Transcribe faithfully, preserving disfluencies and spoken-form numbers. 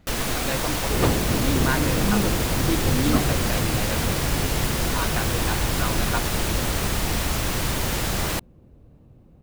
ได้สองคนนิ่งมากเลยครับที่ผมนิ่งใส่ใจในการเดินทางของเรานะครับ